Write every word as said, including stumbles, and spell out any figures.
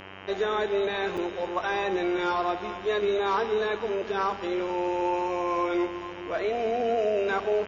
جعلناه قرآنا عربيا لعلكم تعقلون وإنه